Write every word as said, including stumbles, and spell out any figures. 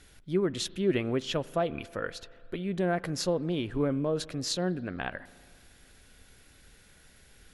You are disputing which shall fight me first, but you do not consult me, who am most concerned in the matter.